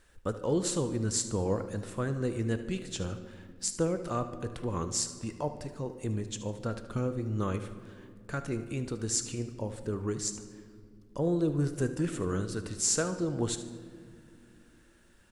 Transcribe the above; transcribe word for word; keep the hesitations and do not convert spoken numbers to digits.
but also in a store and finally in a picture, stirred up at once the optical image of that curving knife cutting into the skin of the wrist, only with the difference that it seldom was